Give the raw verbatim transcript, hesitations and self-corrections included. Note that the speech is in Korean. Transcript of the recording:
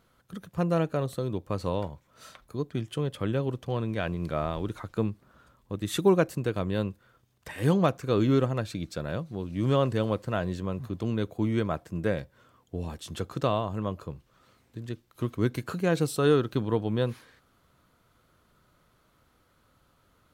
그렇게 판단할 가능성이 높아서 그것도 일종의 전략으로 통하는 게 아닌가. 우리 가끔 어디 시골 같은 데 가면 대형마트가 의외로 하나씩 있잖아요. 뭐 유명한 대형마트는 아니지만 그 동네 고유의 마트인데 와 진짜 크다 할 만큼. 근데 이제 그렇게 왜 이렇게 크게 하셨어요? 이렇게 물어보면